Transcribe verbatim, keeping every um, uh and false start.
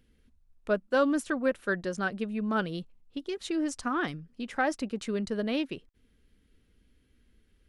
But though Mister Whitford does not give you money, he gives you his time. He tries to get you into the Navy.